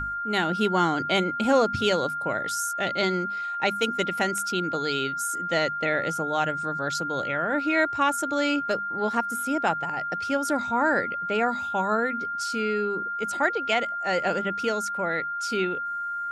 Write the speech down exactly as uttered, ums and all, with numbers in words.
No, he won't, and he'll appeal, of course. A- And I think the defense team believes that there is a lot of reversible error here, possibly, but we'll have to see about that. Appeals are hard. They are hard to, it's hard to get a, an appeals court to